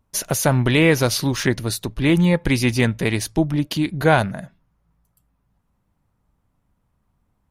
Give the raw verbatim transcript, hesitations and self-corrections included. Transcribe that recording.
Ассамблея заслушает выступление президента Республики Гана.